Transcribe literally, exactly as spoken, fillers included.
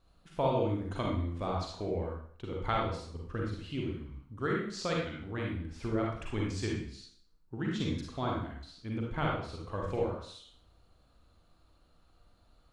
Following the coming of Vas Kor to the palace of the Prince of Helium, great excitement reigned throughout the Twin Cities, reaching its climax in the palace of Carthoris.